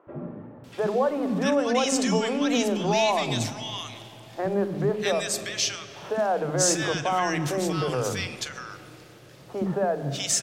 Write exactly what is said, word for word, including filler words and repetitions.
That what he's doing, what, what he's, he's doing, what he's believing is wrong. And this bishop, and this bishop said a very said profound, a very profound thing, to thing to her. He said, he said